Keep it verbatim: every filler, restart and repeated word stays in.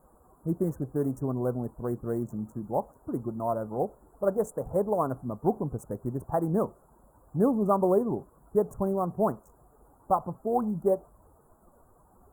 He finished with thirty-two and eleven with three threes and two blocks. Pretty good night overall. But I guess the headliner from a Brooklyn perspective is Patty Mills. Mills was unbelievable. He had twenty-one points. But before you get